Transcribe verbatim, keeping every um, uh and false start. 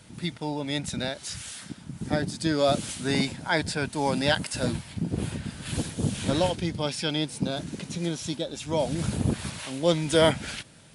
people on the internet how to do up the outer door and the Acto. A lot of people I see on the internet continuously get this wrong and wonder